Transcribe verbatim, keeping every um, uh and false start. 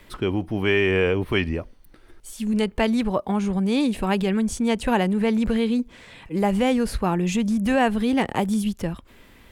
ce que vous pouvez, vous pouvez dire. Si vous n'êtes pas libre en journée, il fera également une signature à la Nouvelle Librairie la veille au soir, le jeudi deux avril à dix-huit heures.